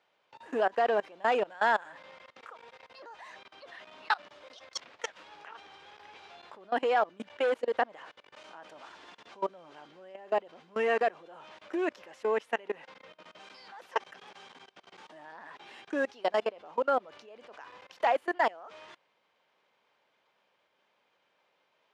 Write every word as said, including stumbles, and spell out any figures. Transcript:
わかるわけないよな。この部屋を密閉するためだ。あとは炎が燃え上がれば燃え上がるほど空気が消費される。まさか。ああ、空気がなければ炎も消えるとか期待すんなよ。